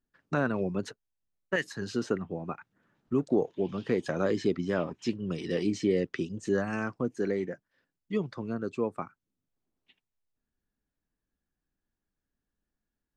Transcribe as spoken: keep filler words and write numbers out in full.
那呢，我们在城市生活嘛，如果我们可以找到一些比较精美的一些瓶子啊或之类的，用同样的做法。